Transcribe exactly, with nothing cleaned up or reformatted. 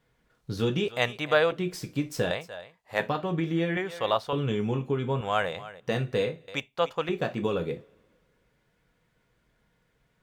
যদি এন্টিবায়টিক চিকিৎসাই হেপাটোবিলিয়াৰীৰ চলাচল নিৰ্মূল কৰিব নোৱাৰে, তেন্তে পিত্তথলী কাটিব লাগে।